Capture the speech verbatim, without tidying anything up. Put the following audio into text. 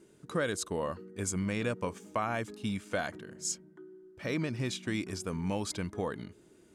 Credit score is made up of five key factors. Payment history is the most important.